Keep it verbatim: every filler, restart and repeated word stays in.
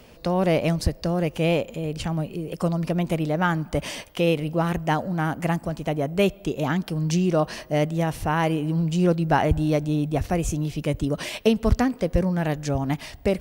È un settore che è diciamo, economicamente rilevante, che riguarda una gran quantità di addetti e anche un giro eh, di affari, un giro di, di, di, di affari significativo. È importante per una ragione, per